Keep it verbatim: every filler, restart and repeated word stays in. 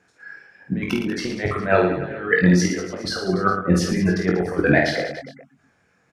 making the team incrementally better and is he a placeholder and setting the table for the next guy.